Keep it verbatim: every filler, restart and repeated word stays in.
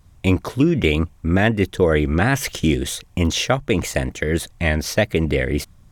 including mandatory mask use in shopping centers and secondary